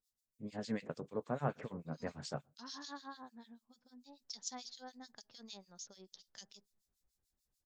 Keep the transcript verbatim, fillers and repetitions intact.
見始めたところから興味が出ました。ああ、なるほどね。じゃあ最初はなんか去年のそういうきっかけ